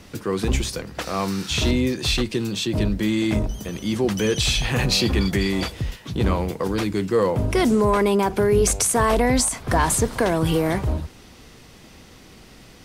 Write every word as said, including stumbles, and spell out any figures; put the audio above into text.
Rose interesting. Um, she she can she can be an evil bitch, and she can be, you know, a really good girl. Good morning, Upper East Siders. Gossip Girl here.